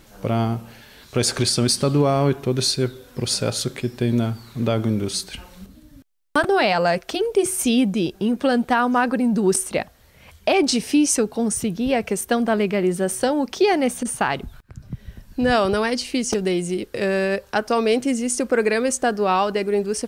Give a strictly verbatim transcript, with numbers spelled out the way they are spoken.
para a inscrição estadual e todo esse processo que tem na, da agroindústria. Manuela, quem decide implantar uma agroindústria? É difícil conseguir a questão da legalização? O que é necessário? Não, não é difícil, Daisy. Uh, atualmente existe o Programa Estadual de Agroindústria